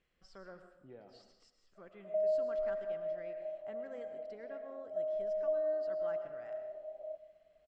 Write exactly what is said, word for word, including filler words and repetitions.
sort of yeah. there's so much Catholic imagery, and really like Daredevil, like his colors are black and red.